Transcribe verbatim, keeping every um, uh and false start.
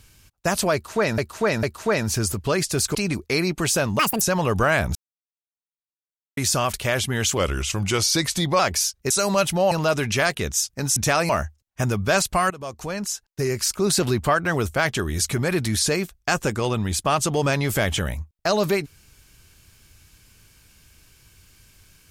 That's why Quince, Quince, Quince is the place to score fifty to eighty percent less than similar brands. Soft cashmere sweaters from just sixty bucks. It's so much more than leather jackets and Italian more. And the best part about Quince, they exclusively partner with factories committed to safe, ethical, and responsible manufacturing. Elevate